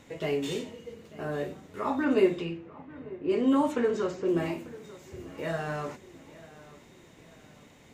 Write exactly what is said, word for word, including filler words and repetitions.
అయింది. ప్రాబ్లం ఏమిటి? ఎన్నో ఫిల్మ్స్ వస్తున్నాయి,